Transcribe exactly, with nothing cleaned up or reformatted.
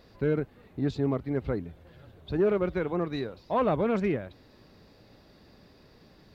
y el señor Martínez Fraile. Señor Reverter, buenos días. Hola, buenos días.